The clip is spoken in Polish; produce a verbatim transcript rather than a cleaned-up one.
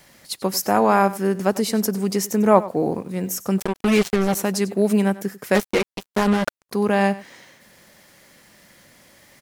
powstała w dwa tysiące dwudziestym roku, więc koncentruje się w zasadzie głównie na tych kwestiach, które